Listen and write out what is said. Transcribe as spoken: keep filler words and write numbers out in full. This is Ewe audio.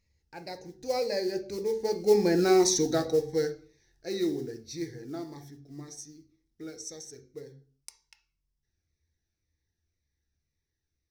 Aɖakutoa le ʋetoɖoƒe gome na sogakɔƒe eye wòle dzihe na Mafikumasi kple Sasekpe.